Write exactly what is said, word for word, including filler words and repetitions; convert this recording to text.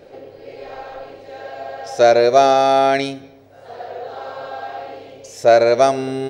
सर्वाणि सर्वं